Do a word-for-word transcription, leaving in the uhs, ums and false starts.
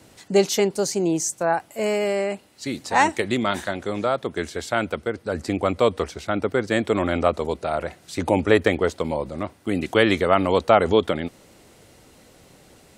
del centrosinistra. Eh, sì, c'è eh? anche, lì manca anche un dato che il sessanta per, dal cinquantotto al sessanta per cento non è andato a votare. Si completa in questo modo, no? Quindi quelli che vanno a votare votano in